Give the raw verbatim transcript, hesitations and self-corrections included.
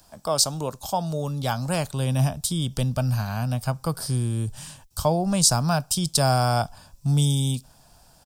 ก็สำรวจข้อมูลอย่างแรกเลยนะฮะที่เป็นปัญหานะครับก็คือเขาไม่สามารถที่จะมี